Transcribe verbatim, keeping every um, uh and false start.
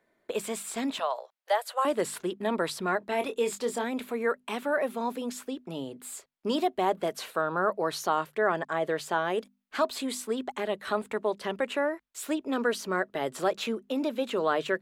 is essential. That's why the Sleep Number Smart Bed is designed for your ever-evolving sleep needs. Need a bed that's firmer or softer on either side? Helps you sleep at a comfortable temperature? Sleep Number Smart Beds let you individualize your